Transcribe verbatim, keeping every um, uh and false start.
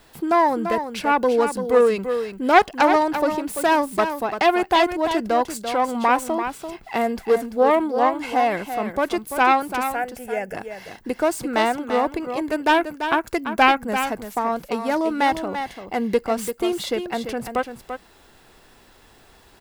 known that trouble was brewing, not alone for himself, but for every tight-water dog, strong muscle, and with warm, long hair from Puget Sound to San Diego, because men groping in the dark Arctic darkness had found a yellow metal, and because steamship and transport